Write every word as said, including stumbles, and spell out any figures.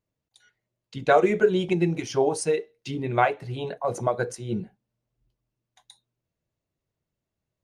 Die darüberliegenden Geschosse dienen weiterhin als Magazin.